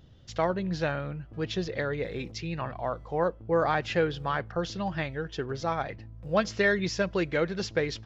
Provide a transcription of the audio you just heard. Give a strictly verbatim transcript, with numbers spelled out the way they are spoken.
starting zone, which is Area eighteen on ArcCorp, where I chose my personal hangar to reside. Once there, you simply go to the spaceport